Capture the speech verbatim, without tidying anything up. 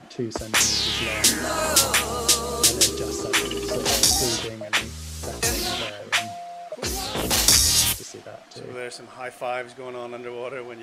two sentences long, and then just that sort of reading and settling there, and to see that too. So there's some high fives going on underwater when you